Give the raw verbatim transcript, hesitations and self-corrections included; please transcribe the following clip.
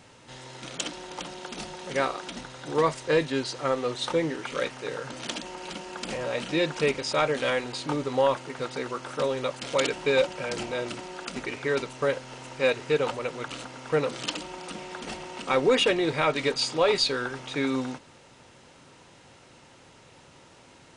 I got rough edges on those fingers right there. And I did take a soldering iron and smooth them off because they were curling up quite a bit, and then you could hear the print head hit them when it would print them. I wish I knew how to get Slicer to